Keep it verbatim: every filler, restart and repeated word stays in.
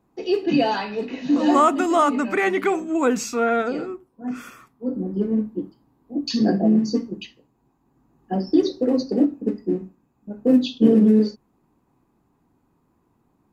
И пряник. Ладно, ладно, пряников больше. Вот мы делаем петь. Наталья, цепочку. А здесь просто вот прикрыл. На кончике